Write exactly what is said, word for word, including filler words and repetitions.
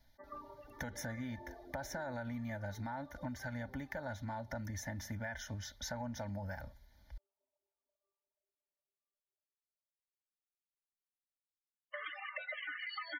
Tot seguit, passa a la línia d'esmalt on se li aplica l'esmalt amb dissenys diversos, segons el model.